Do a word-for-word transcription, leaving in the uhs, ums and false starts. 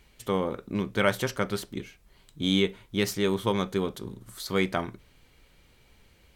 что, ну, ты растешь, когда ты спишь. И если, условно, ты вот в свои там